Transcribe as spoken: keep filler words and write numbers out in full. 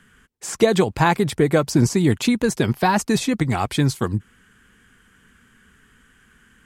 Schedule package pickups and see your cheapest and fastest shipping options from